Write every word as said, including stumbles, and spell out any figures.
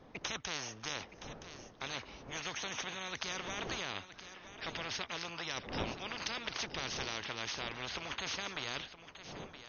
Kepez'de. Hani yüz doksan üç bin liralık yer vardı ya. Kaparası alındı yaptım. Onun tam bitişik parseli arkadaşlar burası. Muhteşem bir yer.